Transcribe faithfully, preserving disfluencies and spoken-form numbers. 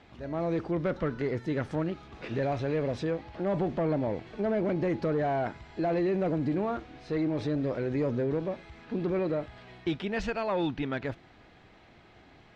Demano disculpes perquè estic afònic de la celebració. No puc parlar molt. No me cuente historia. La leyenda continúa. Seguimos siendo el dios de Europa. Punto pelota. I quina serà la última que